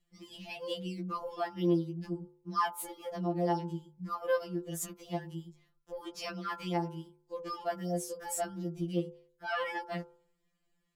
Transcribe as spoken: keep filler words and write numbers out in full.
ಈ ಹೆಣ್ಣಿಗೆ ಬಹುಮಾನ ನೀಡಿದ್ದು ವಾತ್ಸಲ್ಯದ ಮಗಳಾಗಿ, ಗೌರವಯುತ ಸತಿಯಾಗಿ, ಪೂಜ್ಯ ಮಾತೆಯಾಗಿ, ಕುಟುಂಬದ ಸುಖ ಸಮೃದ್ಧಿಗೆ ಕಾರಣಕರ್ತ